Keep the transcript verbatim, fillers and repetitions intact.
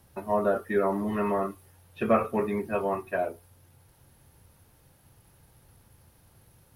تنها در پیرامونمان چه برخوردی میتوان کرد؟